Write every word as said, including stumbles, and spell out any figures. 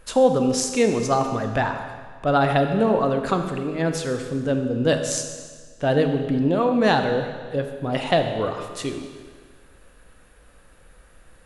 told them the skin was off my back, but I had no other comforting answer from them than this, that it would be no matter if my head were off too.